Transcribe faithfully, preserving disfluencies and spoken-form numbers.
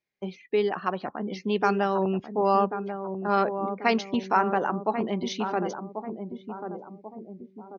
Beispiel habe ich auch eine Schneewanderung vor, äh, kein Skifahren, weil am Wochenende Skifahren ist